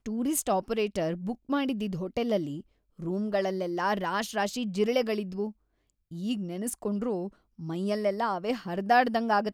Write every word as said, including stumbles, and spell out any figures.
Tourist operator book ಮಾಡಿದ್ದಿದ್ ಹೋಟೆಲಲ್ಲಿ ರೂಮ್‌ಗಳಲ್ಲೆಲ್ಲ ರಾಶ್ರಾಶಿ ಜಿರಳೆಗಳಿದ್ವು, ಈಗ್ ನೆನುಸ್ಕೊಂಡ್ರೂ ಮೈಯಲ್ಲೆಲ್ಲ ಅವೇ ಹರ್ದಾಡ್ದಂಗಾಗತ್ತೆ.